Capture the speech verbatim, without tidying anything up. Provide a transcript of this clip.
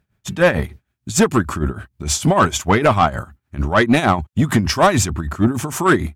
Today, ZipRecruiter, the smartest way to hire. And right now, you can try ZipRecruiter for free.